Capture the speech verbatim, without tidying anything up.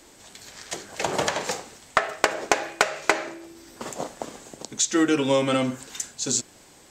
Extruded aluminum. This is